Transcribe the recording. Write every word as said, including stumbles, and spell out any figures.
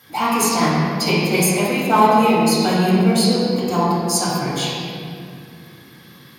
Pakistan take place every five years by universal adult suffrage.